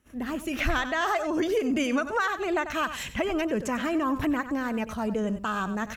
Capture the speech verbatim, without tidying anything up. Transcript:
ได้สิคะได้โอ้ยยินดีมากๆเลยล่ะค่ะถ้าอย่างนั้นเดี๋ยวจะให้น้องพนักงานเนี่ยคอยเดินตามนะคะ